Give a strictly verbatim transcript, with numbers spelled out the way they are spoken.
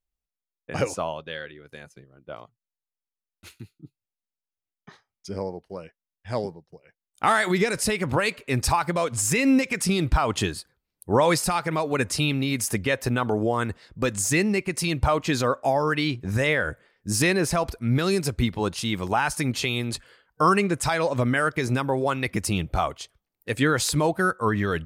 in oh. solidarity with Anthony Rendon. It's a hell of a play. Hell of a play. All right, we got to take a break and talk about Zyn nicotine pouches. We're always talking about what a team needs to get to number one, but Zyn nicotine pouches are already there. Zyn has helped millions of people achieve lasting change, earning the title of America's number one nicotine pouch. If you're a smoker or you're a